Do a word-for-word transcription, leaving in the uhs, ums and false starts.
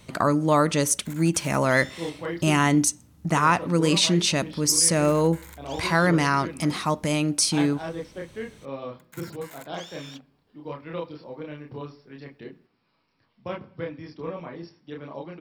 our largest retailer, and that relationship was so paramount in helping to as expected, uh, this was attacked and you got rid of this organ and it was rejected. But when these donor mice gave an organ